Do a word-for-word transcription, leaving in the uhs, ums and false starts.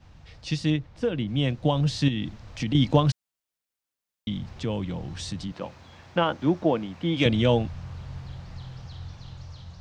其实这里面光是举例，光是就有十几种。那如果你第一个你用